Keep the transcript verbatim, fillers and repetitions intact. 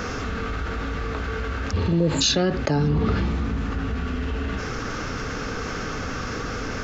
Левша танк.